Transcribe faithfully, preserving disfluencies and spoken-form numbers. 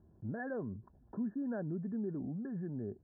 Madam, ఖుషి నా నుదుటి మీద ఉమ్మేసింది.